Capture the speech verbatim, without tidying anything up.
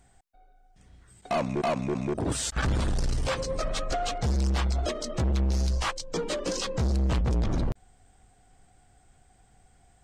Amogus.